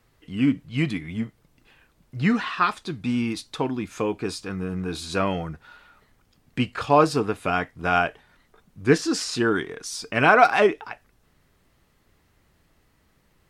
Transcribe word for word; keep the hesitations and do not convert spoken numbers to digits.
You you do. You you have to be totally focused and in this zone because of the fact that this is serious. And I don't I, I